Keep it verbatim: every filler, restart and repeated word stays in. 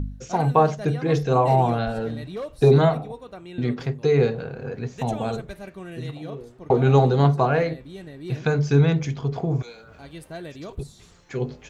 cent balles, s'il te plaît, je te la rends euh, demain. Lui prêter euh, les cent balles. Et du coup, le lendemain, pareil. Et fin de semaine, tu te retrouves. Euh, tu, tu,